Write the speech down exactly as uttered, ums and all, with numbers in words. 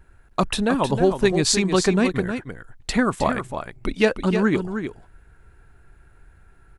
Up to now, Up to the, now whole the whole thing has seemed like a nightmare. Like a nightmare. Terrifying, Terrifying, but yet but unreal. Yet unreal.